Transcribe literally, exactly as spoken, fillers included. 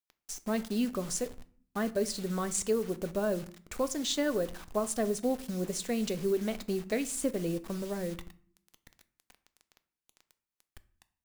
Like you, gossip. I boasted of my skill with the bow. 'Twas in Sherwood, whilst I was walking with a stranger who had met me very civilly upon the road.